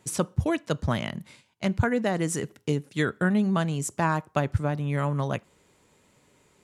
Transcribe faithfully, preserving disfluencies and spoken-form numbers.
support the plan. And part of that is if, if you're earning monies back by providing your own electricity,